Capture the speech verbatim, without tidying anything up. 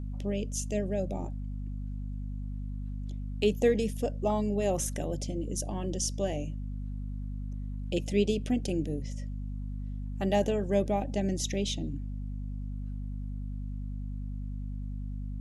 operates their robot. A thirty-foot-long whale skeleton is on display. A three D printing booth. Another robot demonstration.